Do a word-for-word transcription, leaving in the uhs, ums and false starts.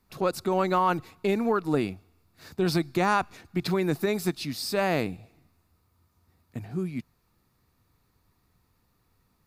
what's going on inwardly. There's a gap between the things that you say and who you